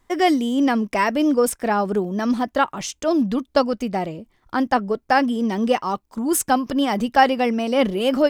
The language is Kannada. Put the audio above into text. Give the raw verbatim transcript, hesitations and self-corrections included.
ಹಡಗಲ್ಲಿ ನಮ್ ಕ್ಯಾಬಿನ್‌ಗೋಸ್ಕರ ಅವ್ರು ನಮ್ಹತ್ರ ಅಷ್ಟೊಂದ್ ದುಡ್ಡ್ ತಗೊತಿದಾರೆ ಅಂತ ಗೊತ್ತಾಗಿ ನಂಗೆ ಆ ಕ್ರೂಸ್ ಕಂಪನಿ ಅಧಿಕಾರಿಗಳ್ಮೇಲೆ ರೇಗ್ಹೋಯ್ತು.